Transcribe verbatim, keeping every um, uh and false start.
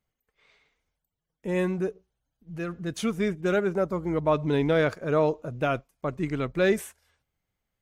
And the, the truth is, the Rebbe is not talking about Bnei Noach at all at that particular place.